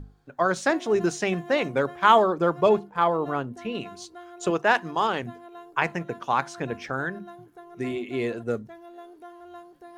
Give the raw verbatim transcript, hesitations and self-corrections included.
are essentially the same thing. They're power. They're both power run teams. So with that in mind, I think the clock's going to churn. The the